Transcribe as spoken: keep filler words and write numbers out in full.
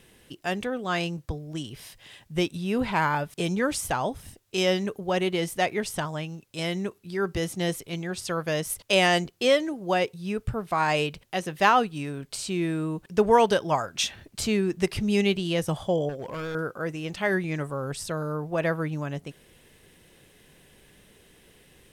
The underlying belief that you have in yourself, in what it is that you're selling, in your business, in your service, and in what you provide as a value to the world at large, to the community as a whole, or, or the entire universe, or whatever you want to think.